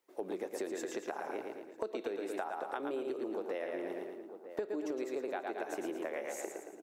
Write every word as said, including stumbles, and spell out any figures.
obbligazioni societarie o titoli di Stato a medio e lungo termine, per cui c'è un rischio legato ai tassi di interesse.